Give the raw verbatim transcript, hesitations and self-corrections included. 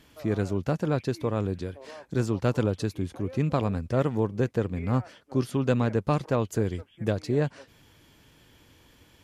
fie rezultatele acestor alegeri. Rezultatele acestui scrutin parlamentar vor determina cursul de mai departe al țării. De aceea,